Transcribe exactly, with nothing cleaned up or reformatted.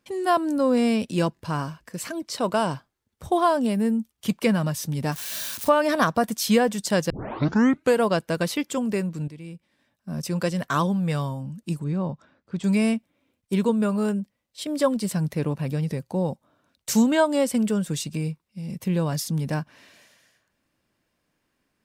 흰남노의 여파, 그 상처가 포항에는 깊게 남았습니다. 포항의 한 아파트 지하 주차장을 빼러 갔다가 실종된 분들이 지금까지는 아홉 명이고요. 그중에 일곱 명은 심정지 상태로 발견이 됐고 두 명의 생존 소식이 들려왔습니다.